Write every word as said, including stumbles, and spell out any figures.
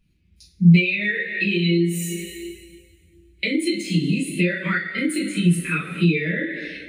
There is entities, there are entities out here